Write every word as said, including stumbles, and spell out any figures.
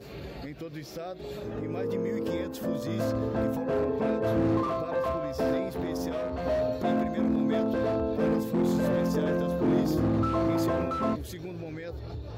em todo o estado e mais de mil e quinhentos fuzis que foram comprados para as polícias, em especial, em primeiro momento, para as forças especiais das polícias, em segundo, em segundo momento,